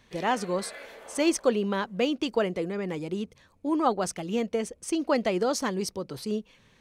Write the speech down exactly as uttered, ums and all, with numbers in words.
liderazgos, seis Colima, veinte y cuarenta y nueve Nayarit, uno Aguascalientes, cincuenta y dos San Luis Potosí,